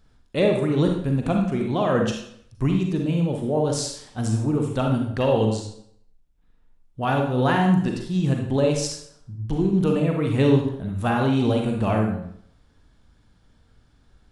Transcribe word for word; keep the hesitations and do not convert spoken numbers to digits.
Every lip in the country at large breathed the name of Wallace as they would have done gods, while the land that he had blessed bloomed on every hill and valley like a garden.